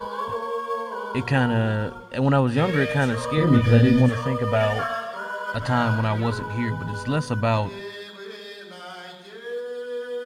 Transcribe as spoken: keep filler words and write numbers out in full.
it kind of, and when I was younger, it kind of scared me because I didn't want to think about a time when I wasn't here. But it's less about